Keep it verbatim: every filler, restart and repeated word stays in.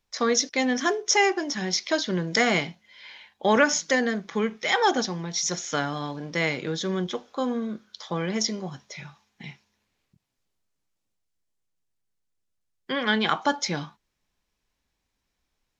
저희 집개는 산책은 잘 시켜주는데 어렸을 때는 볼 때마다 정말 짖었어요. 근데 요즘은 쪼끔 덜해진 것 같아요. 네. 음 아니 아파트요.